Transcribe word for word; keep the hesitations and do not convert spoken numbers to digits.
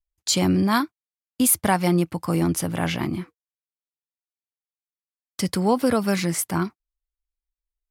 ciemna i sprawia niepokojące wrażenie. Tytułowy rowerzysta